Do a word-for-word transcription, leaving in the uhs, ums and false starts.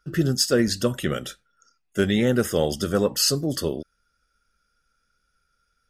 Independent studies document the Neanderthals developed simple tools